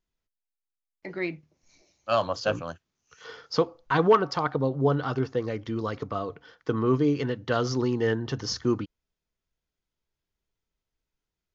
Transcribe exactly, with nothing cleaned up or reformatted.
Agreed. Oh, most definitely. So I want to talk about one other thing I do like about the movie, and it does lean into the Scooby.